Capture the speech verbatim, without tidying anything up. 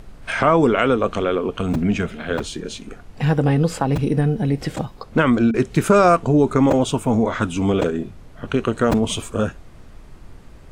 حاول على الأقل على الأقل ندمجها في الحياة السياسية. هذا ما ينص عليه إذن الاتفاق. نعم، الاتفاق هو كما وصفه أحد زملائي، حقيقة كان وصف